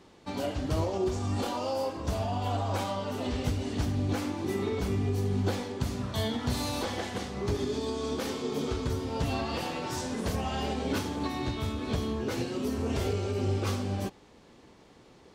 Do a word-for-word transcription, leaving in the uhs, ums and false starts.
that knows no parting. Ooh, eyes bright, little rain.